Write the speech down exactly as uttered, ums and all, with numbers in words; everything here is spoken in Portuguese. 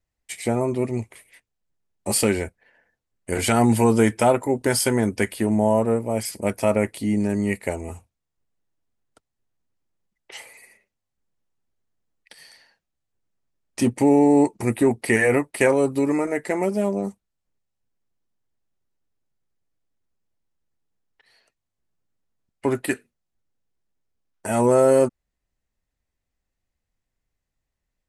Acho que já não durmo. Ou seja, eu já me vou deitar com o pensamento daqui a uma hora vai, vai estar aqui na minha cama. Tipo, porque eu quero que ela durma na cama dela. Porque ela